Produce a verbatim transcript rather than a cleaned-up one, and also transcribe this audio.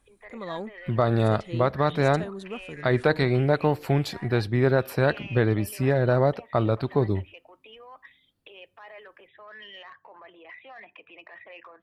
Baina, bat-batean, aitak egindako funts desbideratzeak bere bizia erabat aldatuko du.